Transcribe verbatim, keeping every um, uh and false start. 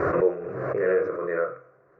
Boom, y se respondieron.